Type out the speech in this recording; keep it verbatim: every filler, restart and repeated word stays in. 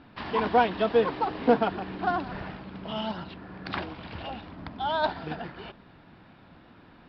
Ken and Brian, jump in.